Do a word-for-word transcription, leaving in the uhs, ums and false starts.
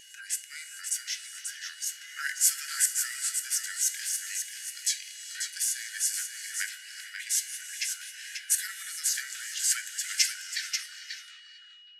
explain that social conditions right so the maximum distance is equal to the same. This is a really high quality piece of furniture. It's kind of one of those things where you just like to touch with the